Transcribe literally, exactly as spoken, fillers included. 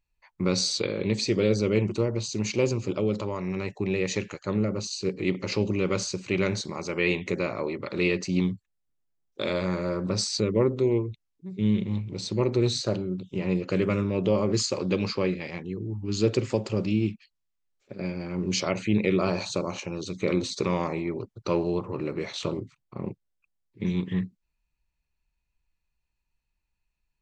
بس آه، نفسي يبقى ليا الزباين بتوعي، بس مش لازم في الاول طبعا ان انا يكون ليا شركه كامله، بس يبقى شغل بس فريلانس مع زباين كده، او يبقى ليا تيم. آه بس برضو م- م. بس برضو لسه ال- يعني غالبا الموضوع لسه قدامه شويه يعني، وبالذات الفتره دي. آه مش عارفين ايه اللي هيحصل عشان الذكاء الاصطناعي والتطور واللي بيحصل. م- م.